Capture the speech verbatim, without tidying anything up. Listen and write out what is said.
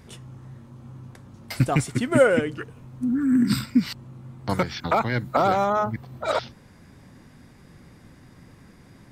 Putain, si tu bugs. Non mais c'est incroyable. Ah, ah.